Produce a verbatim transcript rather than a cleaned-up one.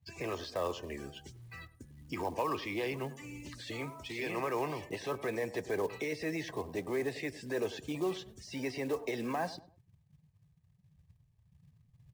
en los Estados Unidos. Y Juan Pablo sigue ahí, ¿no? Sí, sigue el número uno. Es sorprendente, pero ese disco, The Greatest Hits de los Eagles, sigue siendo el más